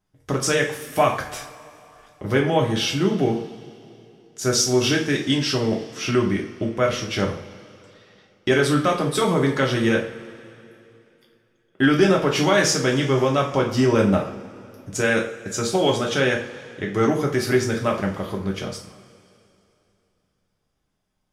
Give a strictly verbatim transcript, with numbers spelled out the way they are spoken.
про це як факт. Вимоги шлюбу – це служити іншому в шлюбі у першу чергу. І результатом цього, він каже, є людина почуває себе, ніби вона поділена. Це, це слово означає, якби рухатись в різних напрямках одночасно.